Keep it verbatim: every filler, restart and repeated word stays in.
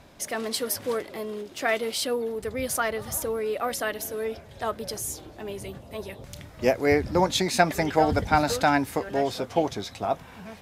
Just come and show support and try to show the real side of the story, our side of the story. That would be just amazing. Thank you. Yeah, we're launching something called the Palestine Football Supporters Club.